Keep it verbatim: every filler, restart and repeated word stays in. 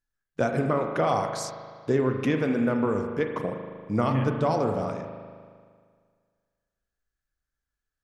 that in Mount Gox, they were given the number of Bitcoin, not yeah. the dollar value.